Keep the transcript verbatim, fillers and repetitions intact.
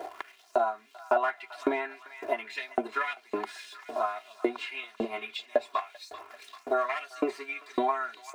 Um, I like to come in and examine the droppings uh, of each hand and each test box. There are a lot of things that you can learn